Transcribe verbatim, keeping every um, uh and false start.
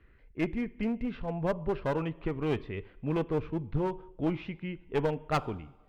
এটির তিনটি সম্ভাব্য স্বরনিক্ষেপ রয়েছে, মূলত শুদ্ধ, কৈশিকী এবং কাকলি।